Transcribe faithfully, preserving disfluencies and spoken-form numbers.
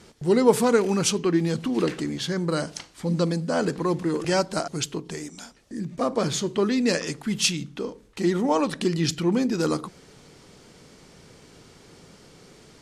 Volevo fare una sottolineatura che mi sembra fondamentale proprio legata a questo tema. Il Papa sottolinea, e qui cito, che il ruolo che gli strumenti della